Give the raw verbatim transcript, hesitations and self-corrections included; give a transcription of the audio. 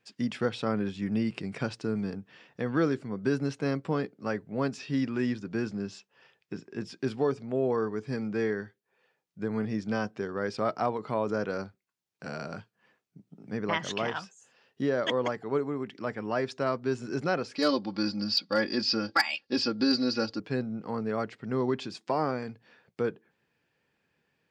Each restaurant is unique and custom, and and really from a business standpoint, like once he leaves the business, it's it's, it's worth more with him there than when he's not there, right? So I, I would call that a uh, maybe like Cash a life, cows. yeah, or like a, what what would like a lifestyle business. It's not a scalable business, right? It's a right. It's a business that's dependent on the entrepreneur, which is fine, but